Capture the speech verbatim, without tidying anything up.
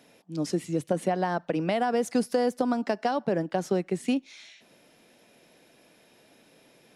No sé si esta sea la primera vez que ustedes toman cacao, pero en caso de que sí,